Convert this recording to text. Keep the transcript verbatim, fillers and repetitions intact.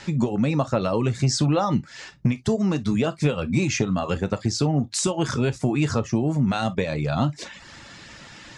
גורמי מחלה ולחיסולם. ניטור מדויק ורגיש של מערכת החיסון הוא צורך רפואי חשוב. מה הבעיה?